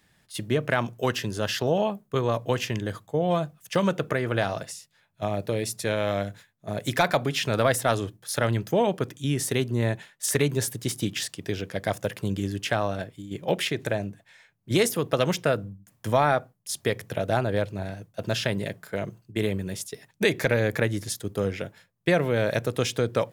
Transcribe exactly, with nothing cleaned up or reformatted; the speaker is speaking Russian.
тебе прям очень зашло, было очень легко. В чем это проявлялось? А, то есть, а, и как обычно, давай сразу сравним твой опыт и средне, среднестатистический. Ты же как автор книги изучала и общие тренды. Есть вот потому что два спектра, да, наверное, отношения к беременности, да и к, к родительству тоже. Первое – это то, что это